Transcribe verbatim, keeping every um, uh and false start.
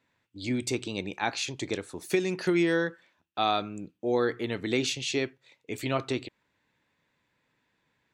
you taking any action to get a fulfilling career, um, or in a relationship, if you're not taking